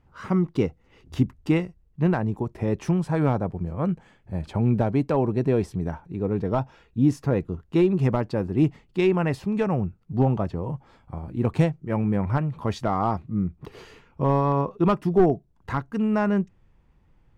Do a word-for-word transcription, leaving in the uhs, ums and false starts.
함께, 깊게는 아니고 대충 사유하다 보면 정답이 떠오르게 되어 있습니다. 이거를 제가 이스터에그, 게임 개발자들이 게임 안에 숨겨놓은 무언가죠. 어, 이렇게 명명한 것이다. 음. 어, 음악 두 곡 다 끝나는